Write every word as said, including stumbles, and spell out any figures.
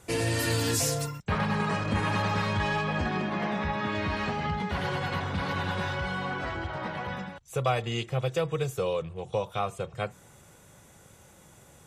สบายดีข้าพเจ้าพุทธโสนหัวข้อข่าวสำคัญ